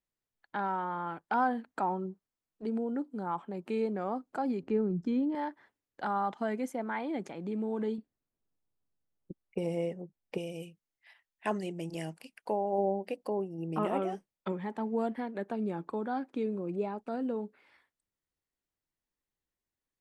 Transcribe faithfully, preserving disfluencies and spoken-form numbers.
Ờ, ơ, còn đi mua nước ngọt này kia nữa, có gì kêu thằng Chiến á, ờ, thuê cái xe máy là chạy đi mua đi. Ok, ok. Không thì mày nhờ cái cô cái cô gì mày Ờ nói đó. ờ ừ ha, tao quên ha, để tao nhờ cô đó kêu người giao tới luôn.